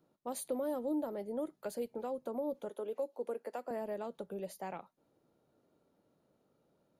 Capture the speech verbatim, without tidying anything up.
Vastu maja vundamendi nurka sõitnud auto mootor tuli kokkupõrke tagajärjel auto küljest ära.